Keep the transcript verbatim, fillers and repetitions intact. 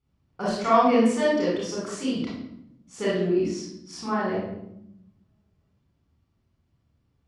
A strong incentive to succeed, said Louise, smiling.